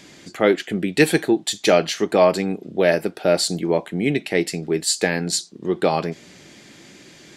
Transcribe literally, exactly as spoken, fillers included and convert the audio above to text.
approach can be difficult to judge regarding where the person you are communicating with stands regarding